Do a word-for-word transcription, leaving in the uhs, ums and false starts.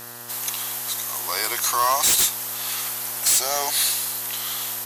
Just going to lay it across, like so.